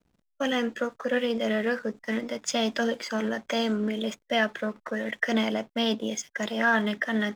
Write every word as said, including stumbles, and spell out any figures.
olen prokuröridele rõhutanud, et see ei tohiks olla teema, millest peaprokurör kõneleb meedias, ega reaalne kannatajate